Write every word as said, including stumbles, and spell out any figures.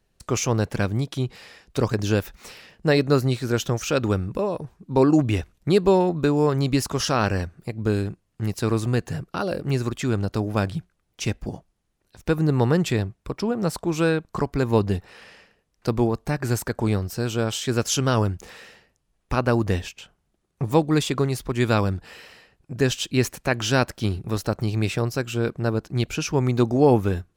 Koszone trawniki, trochę drzew. Na jedno z nich zresztą wszedłem, bo, bo lubię. Niebo było niebiesko-szare, jakby nieco rozmyte, ale nie zwróciłem na to uwagi. Ciepło. W pewnym momencie poczułem na skórze krople wody. To było tak zaskakujące, że aż się zatrzymałem. Padał deszcz. W ogóle się go nie spodziewałem. Deszcz jest tak rzadki w ostatnich miesiącach, że nawet nie przyszło mi do głowy,